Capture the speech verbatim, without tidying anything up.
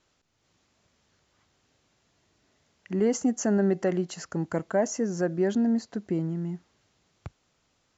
лестница на металлическом каркасе с забежными ступенями